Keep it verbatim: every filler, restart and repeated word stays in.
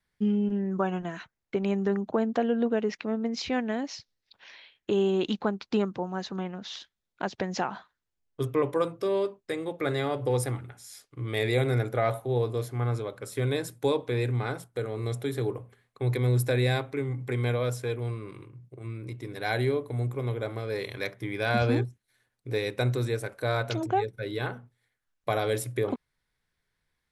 Mm, bueno, nada, teniendo en cuenta los lugares que me mencionas, eh, ¿y cuánto tiempo más o menos has pensado? Pues por lo pronto tengo planeado dos semanas. Me dieron en el trabajo dos semanas de vacaciones. Puedo pedir más, pero no estoy seguro. Como que me gustaría prim- primero hacer un, un itinerario, como un cronograma de, de Ujú, actividades, de tantos días acá, tantos ok, días allá, para ver si pido.